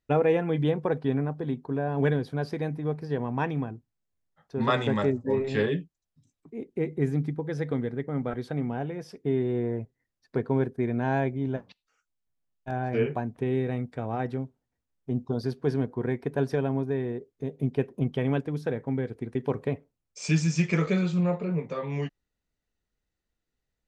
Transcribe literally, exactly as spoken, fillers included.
Hola Brian, muy bien. Por aquí viene una película, bueno, es una serie antigua que se llama Manimal. Entonces resulta que Manimal, es ok. de, e- e- es de un tipo que se convierte como en varios animales. Eh, se puede convertir en águila, en Sí. pantera, en caballo. Entonces, pues se me ocurre, ¿qué tal si hablamos de eh, en qué, en qué animal te gustaría convertirte y por qué? Sí, sí, sí, creo que eso es una pregunta muy